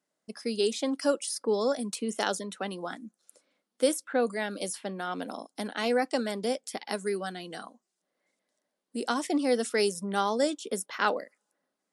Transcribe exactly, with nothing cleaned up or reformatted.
the Creation Coach School in two thousand twenty-one. This program is phenomenal, and I recommend it to everyone I know. We often hear the phrase, knowledge is power.